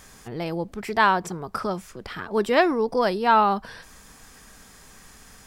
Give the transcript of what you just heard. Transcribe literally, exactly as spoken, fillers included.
累，我不知道怎么克服它。我觉得如果要